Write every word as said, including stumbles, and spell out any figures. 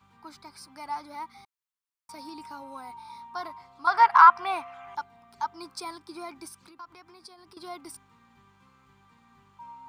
कुछ टेक्स्ट वगैरह जो है सही लिखा हुआ है, पर मगर आपने अप, अपनी चैनल की जो है डिस्क्रिप्शन आपने अपने चैनल की जो है